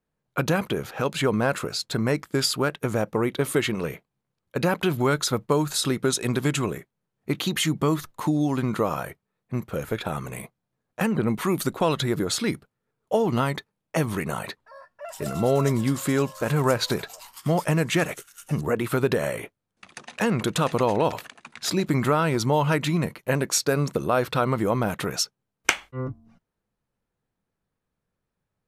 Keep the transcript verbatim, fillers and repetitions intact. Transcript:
Adaptive helps your mattress to make this sweat evaporate efficiently. Adaptive works for both sleepers individually. It keeps you both cool and dry in perfect harmony. And it improves the quality of your sleep, all night, every night. In the morning, you feel better rested, more energetic, and ready for the day. And to top it all off, sleeping dry is more hygienic and extends the lifetime of your mattress.